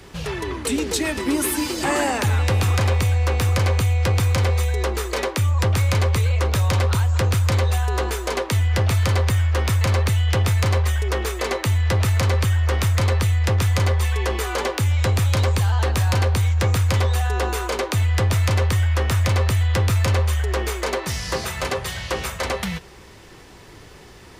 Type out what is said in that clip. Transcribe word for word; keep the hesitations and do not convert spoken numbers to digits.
D J B C M